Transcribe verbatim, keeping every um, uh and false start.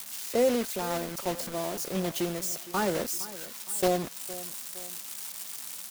Early flowering cultivars in the genus Iris form